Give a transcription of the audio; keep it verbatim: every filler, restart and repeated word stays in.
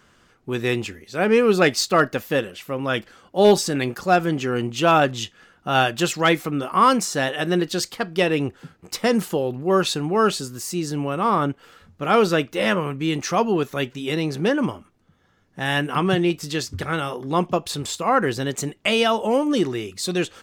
with injuries. I mean, it was like start to finish from like Olsen and Clevenger and Judge uh, just right from the onset. And then it just kept getting tenfold worse and worse as the season went on. But I was like, damn, I'm going to be in trouble with like the innings minimum. And I'm going to need to just kind of lump up some starters. And it's an A L only league. So there's